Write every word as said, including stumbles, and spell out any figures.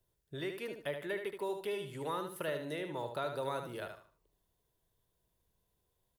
लेकिन एटलेटिको के युआन फ्रैन ने मौका गंवा दिया।